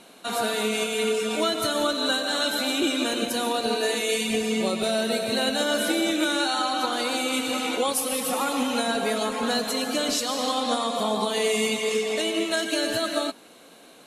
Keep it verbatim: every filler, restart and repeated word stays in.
وتولنا فيمن توليت وبارك لنا فيما أعطيت واصرف عنا برحمتك شر ما قضيت إنك تقضي